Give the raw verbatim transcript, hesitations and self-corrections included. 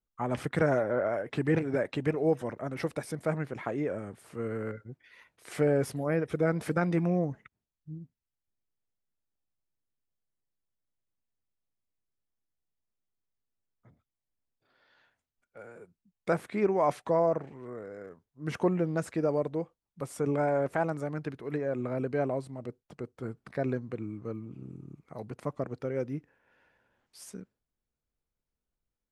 على فكرة آه، كبير، ده كبير اوفر. انا شفت حسين فهمي في الحقيقة في في اسمه ايه، في دان في داندي مول. آه، تفكير وافكار. آه، مش كل الناس كده برضه، بس الغ- فعلا زي ما انت بتقولي الغالبية العظمى بت بتتكلم بال... بال او بتفكر بالطريقة دي. بس